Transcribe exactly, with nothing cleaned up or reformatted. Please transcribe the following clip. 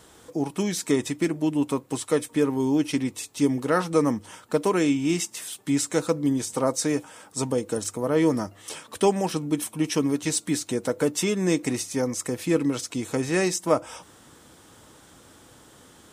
Уртуйское теперь будут отпускать в первую очередь тем гражданам, которые есть в списках администрации Забайкальского района. Кто может быть включен в эти списки? Это котельные, крестьянско-фермерские хозяйства,